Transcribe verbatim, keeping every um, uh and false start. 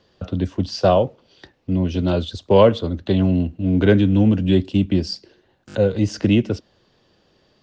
de futsal no ginásio de esportes, onde tem um, um grande número de equipes uh, inscritas.